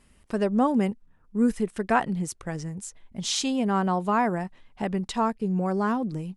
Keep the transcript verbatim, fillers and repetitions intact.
For the moment, Ruth had forgotten his presence, and she and Aunt Elvira had been talking more loudly.